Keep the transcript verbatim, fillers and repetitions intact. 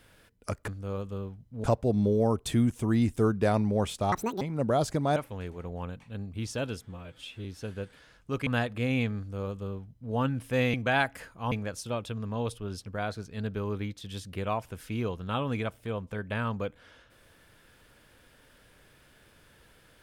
a the, the couple more, two, three, third down more stops in that game, Nebraska might definitely would have won it. And he said as much. He said that looking at that game, the the one thing back on that stood out to him the most was Nebraska's inability to just get off the field, and not only get off the field on third down, but